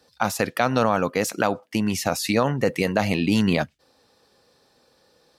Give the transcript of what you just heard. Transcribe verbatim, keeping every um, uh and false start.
acercándonos a lo que es la optimización de tiendas en línea.